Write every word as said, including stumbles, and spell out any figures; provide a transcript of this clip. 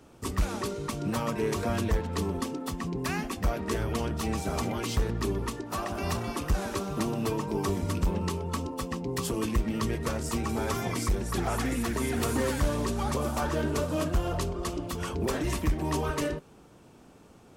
Now they can't let go. But they want jeans and one shirt too. Who no go, who no. So leave me make I sing my consensus. I be living on the low, but I don't know, go know. When these people want it.